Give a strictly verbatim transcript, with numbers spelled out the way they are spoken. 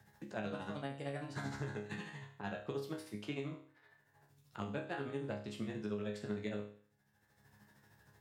על הקורס מפיקים, הרבה פעמים, ואת תשמעי את זה אולי כשנגיע